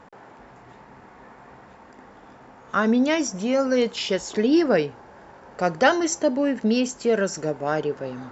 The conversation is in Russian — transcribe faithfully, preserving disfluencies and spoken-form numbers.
А меня сделает счастливой, когда мы с тобой вместе разговариваем.